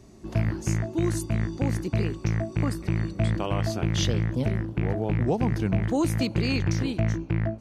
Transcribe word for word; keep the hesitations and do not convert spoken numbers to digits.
Pusti, pusti priču, pusti priču. Talasaj. Šetnja. U ovom, u ovom trenutku. Pusti priču.